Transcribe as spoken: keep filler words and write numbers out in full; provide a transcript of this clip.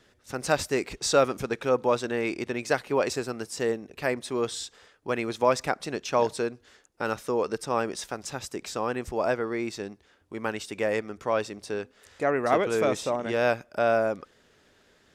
Fantastic servant for the club, wasn't he? He did exactly what he says on the tin. Came to us when he was vice-captain at Charlton, yeah. and I thought at the time it's a fantastic signing. For whatever reason, we managed to get him and prize him to Gary Rowett's first signing. Yeah. Um,